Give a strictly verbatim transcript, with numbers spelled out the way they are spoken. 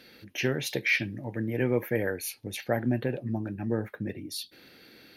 Jurisdiction over Native affairs was fragmented among a number of committees.